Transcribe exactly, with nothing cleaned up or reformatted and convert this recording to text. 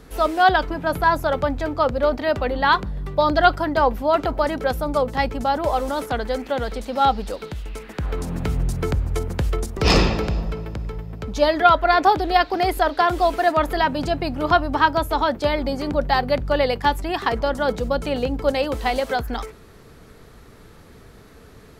सौम्य लक्ष्मी प्रसाद सरपंचों विरोध में पड़ा पंद्रह खंड भोट पर प्रसंग उठाई अरुण षड्यंत्र रचिथिबा अभियोग। जेल अपराध दुनिया को नहीं सरकार को ऊपर बरसिला बीजेपी गृह विभाग सह जेल डीजी को टार्गेट कले लेखाश्री। हाइदर युवती लिंक को नहीं उठाइले प्रश्न।